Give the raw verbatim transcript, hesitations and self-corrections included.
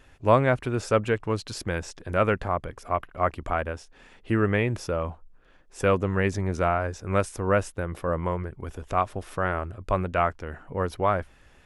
Long after the subject was dismissed and other topics op- occupied us, he remained so, seldom raising his eyes, unless to rest them for a moment with a thoughtful frown upon the doctor or his wife.